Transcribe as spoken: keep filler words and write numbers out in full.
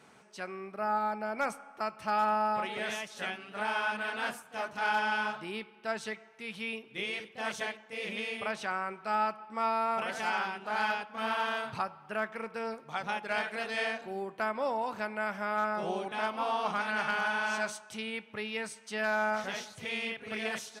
चंद्राननस्तथा प्रियश्चंद्राननस्तथा दीप्तशक्तिः दीप्तशक्तिः प्रशांतात्मा प्रशांतात्मा भद्रकृत भद्रकृत कूटमोहनः कूटमोहनः षष्ठी प्रियश्च षष्ठी प्रियश्च